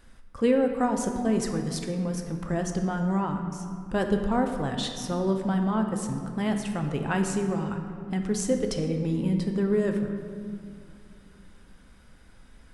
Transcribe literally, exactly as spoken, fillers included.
clear across a place where the stream was compressed among rocks. But the parfleche sole of my moccasin glanced from the icy rock and precipitated me into the river.